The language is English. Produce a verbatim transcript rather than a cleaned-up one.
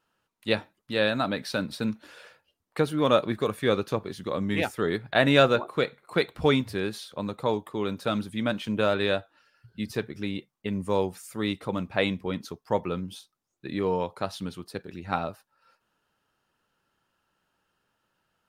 Yeah, yeah, and that makes sense. And because we want to, we've got a few other topics we've got to move yeah. through. Any other quick quick pointers on the cold call in terms of, you mentioned earlier, you typically involve three common pain points or problems that your customers will typically have.